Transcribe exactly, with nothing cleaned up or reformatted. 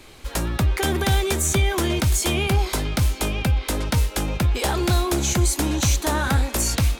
Я научусь мечтать.